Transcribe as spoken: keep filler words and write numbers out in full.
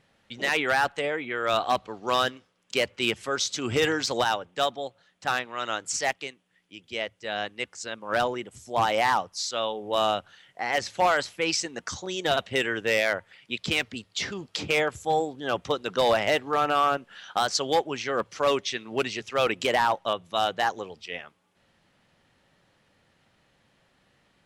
Now you're out there. You're uh, up a run. Get the first two hitters, allow a double, tying run on second. You get uh, Nick Zamorelli to fly out. So uh, as far as facing the cleanup hitter there, you can't be too careful, you know, putting the go-ahead run on. Uh, so what was your approach, and what did you throw to get out of uh, that little jam?